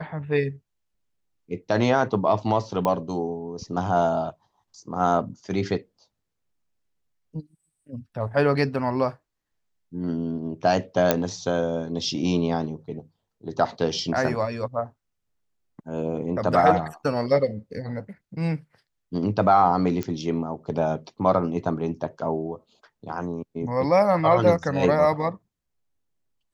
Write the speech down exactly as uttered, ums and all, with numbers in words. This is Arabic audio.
رايحة فين؟ التانية تبقى في مصر برضو، اسمها اسمها فري فيت. طب حلوة جدا والله. مم، بتاعت ناس ناشئين يعني وكده، اللي تحت عشرين سنة. ايوه ايوه فاهم. آه، انت طب ده حلو بقى جدا والله ده يعني. مم. انت بقى عامل ايه في الجيم او كده؟ بتتمرن ايه تمرينتك او يعني والله انا بتتمرن النهارده كان ازاي ورايا برضه؟ ابر.